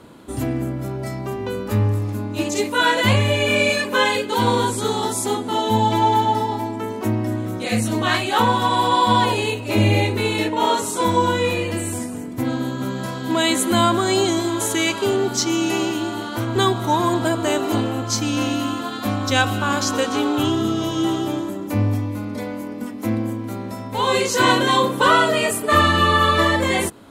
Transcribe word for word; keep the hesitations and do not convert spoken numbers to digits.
E te farei vaidoso, sou bom, que és o maior e que me possuis. Mas na manhã seguinte, não conta até vinte, te afasta de mim, pois já não vales nada.